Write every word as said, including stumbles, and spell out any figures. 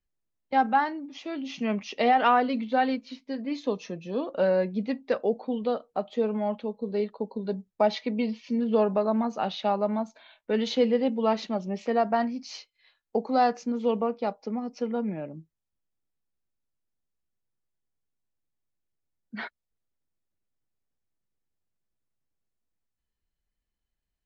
Ya ben şöyle düşünüyorum. Ç- Eğer aile güzel yetiştirdiyse o çocuğu e, gidip de okulda atıyorum ortaokulda, ilkokulda başka birisini zorbalamaz, aşağılamaz. Böyle şeylere bulaşmaz. Mesela ben hiç okul hayatında zorbalık yaptığımı hatırlamıyorum.